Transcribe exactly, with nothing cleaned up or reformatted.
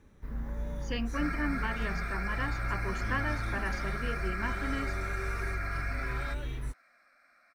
Se encuentran varias cámaras apostadas para servir de imágenes